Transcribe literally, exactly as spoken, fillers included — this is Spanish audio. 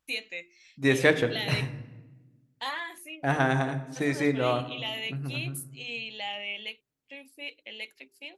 siete. dieciocho. La de Ah, sí, Ajá, ajá. más Sí, o menos sí, por ahí. Y no. la de Ujú, Kids ujú. y la de Electric, Fe- Electric Field.